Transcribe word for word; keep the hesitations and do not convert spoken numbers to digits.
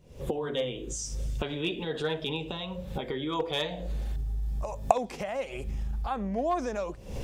Four days. Have you eaten or drank anything? Like, are you okay? O- okay? I'm more than okay.